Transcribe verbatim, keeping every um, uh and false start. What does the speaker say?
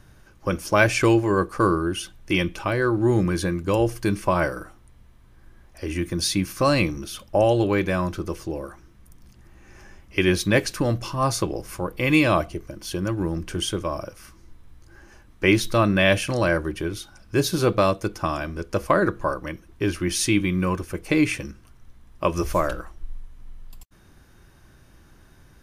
When flashover occurs, the entire room is engulfed in fire. As you can see, flames all the way down to the floor. It is next to impossible for any occupants in the room to survive. Based on national averages, this is about the time that the fire department is receiving notification of the fire.